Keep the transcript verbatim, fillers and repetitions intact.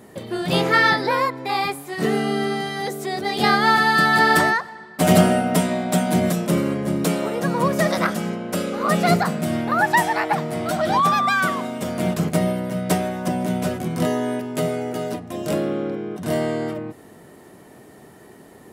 振り払って進むよ。これが魔法少女だ。魔法少女魔法少女なんだ。魔法少女なんだ。